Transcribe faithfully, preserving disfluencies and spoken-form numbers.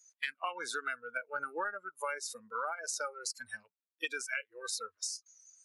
And always remember that when a word of advice from Beriah Sellers can help, it is at your service.